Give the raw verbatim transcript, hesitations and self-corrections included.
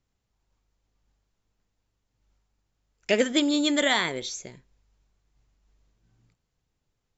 когда ты мне не нравишься